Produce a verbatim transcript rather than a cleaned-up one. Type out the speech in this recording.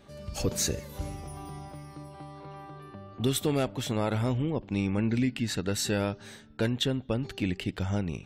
खुद से। दोस्तों, मैं आपको सुना रहा हूं अपनी मंडली की सदस्य कंचन पंत की लिखी कहानी